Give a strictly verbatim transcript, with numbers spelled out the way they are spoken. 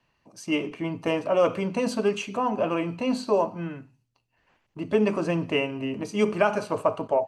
Sì, è più intenso. Allora, più intenso del Qigong? Allora, intenso, mh, dipende cosa intendi. Io Pilates l'ho fatto poco.